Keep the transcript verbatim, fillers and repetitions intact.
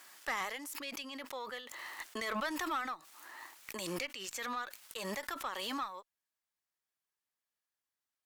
Parents മീറ്റിങ്ങിന് പോകൽ നിർബന്ധമാണോ? നിന്റെ ടീച്ചർമാർ എന്തൊക്കെ പറയുമാവോ?